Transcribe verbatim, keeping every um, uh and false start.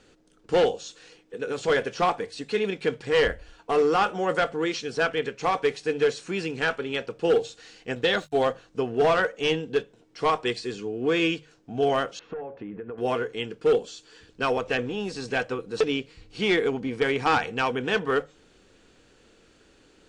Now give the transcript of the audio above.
poles. Sorry, at the tropics. You can't even compare. A lot more evaporation is happening at the tropics than there's freezing happening at the poles. And therefore, the water in the tropics is way more salty than the water in the poles. Now, what that means is that the, the acidity here, it will be very high. Now, remember,